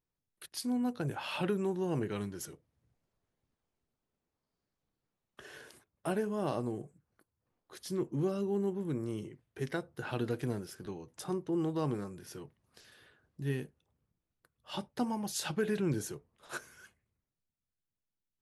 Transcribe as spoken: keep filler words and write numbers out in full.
口の中に貼るのど飴があるんですよ。あれは、あの、口の上顎の部分にペタって貼るだけなんですけど、ちゃんとのど飴なんですよ。で、貼ったまま喋れるんですよ。